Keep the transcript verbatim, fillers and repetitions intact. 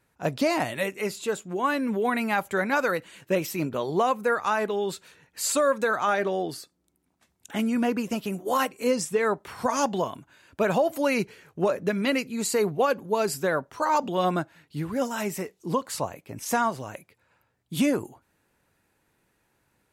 Again, it, it's just one warning after another. They seem to love their idols, serve their idols. And you may be thinking, what is their problem? But hopefully, what the minute you say, what was their problem, you realize it looks like and sounds like you.